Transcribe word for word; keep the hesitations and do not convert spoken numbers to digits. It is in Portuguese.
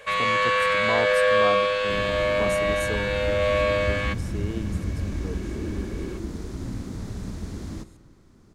está muito mal acostumado com, com a seleção que eu fiz em dois mil e seis, dois mil e dois.